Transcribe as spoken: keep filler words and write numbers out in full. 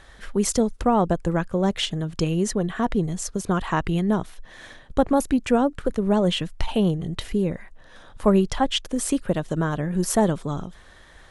We still throb at the recollection of days when happiness was not happy enough, but must be drugged with the relish of pain and fear, for he touched the secret of the matter who said of love,